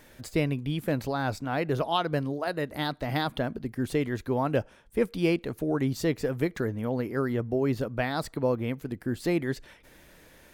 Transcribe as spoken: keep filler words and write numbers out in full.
Outstanding defense last night as Audubon led it at the halftime, but the Crusaders go on to fifty-eight to forty-six victory in the only area boys basketball game for the Crusaders.